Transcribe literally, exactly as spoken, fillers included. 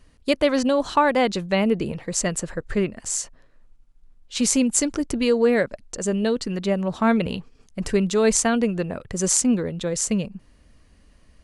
Yet there was no hard edge of vanity in her sense of her prettiness. She seemed simply to be aware of it as a note in the general harmony, and to enjoy sounding the note as a singer enjoys singing.